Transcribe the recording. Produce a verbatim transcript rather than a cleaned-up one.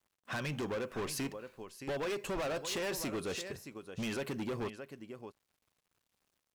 حمید دوباره پرسید بابای تو برات چه ارثی گذاشته؟ میرزا که دیگه